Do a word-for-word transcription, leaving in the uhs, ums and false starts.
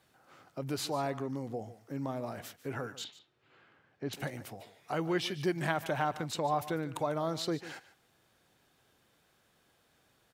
of the slag removal in my life. It hurts. It's painful. I wish it didn't have to happen so often, and quite honestly,